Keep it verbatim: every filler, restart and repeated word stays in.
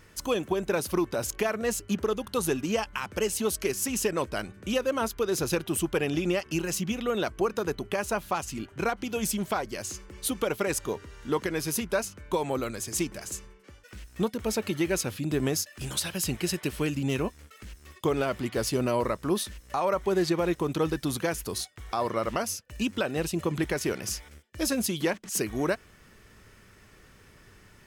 Encuentras frutas, carnes y productos del día a precios que sí se notan. Y además puedes hacer tu súper en línea y recibirlo en la puerta de tu casa fácil, rápido y sin fallas. Súper fresco. Lo que necesitas, como lo necesitas. ¿No te pasa que llegas a fin de mes y no sabes en qué se te fue el dinero? Con la aplicación Ahorra Plus, ahora puedes llevar el control de tus gastos, ahorrar más y planear sin complicaciones. Es sencilla, segura